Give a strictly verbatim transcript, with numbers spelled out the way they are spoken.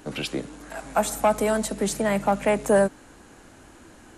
në Prishtinë. Është fati jonë që Prishtina i ka kretë